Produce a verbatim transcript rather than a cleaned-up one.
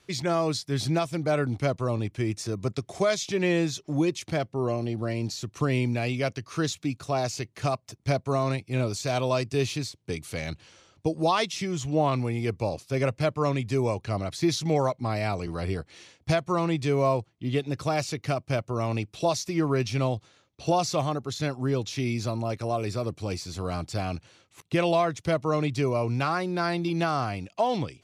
knows there's nothing better than pepperoni pizza, but the question is, which pepperoni reigns supreme? Now, you got the crispy, classic cupped pepperoni, you know, the satellite dishes. Big fan. But why choose one when you get both? They got a pepperoni duo coming up. See, this is more up my alley right here. Pepperoni duo, you're getting the classic cup pepperoni, plus the original, plus one hundred percent real cheese, unlike a lot of these other places around town. Get a large pepperoni duo, nine ninety-nine only